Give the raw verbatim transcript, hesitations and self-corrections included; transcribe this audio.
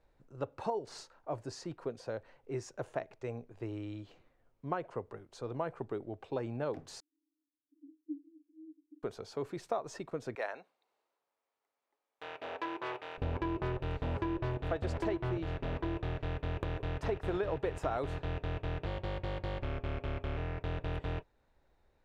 the pulse of the sequencer is affecting the microbrute. So the microbrute will play notes. So if we start the sequence again, if I just take the, take the little bits out,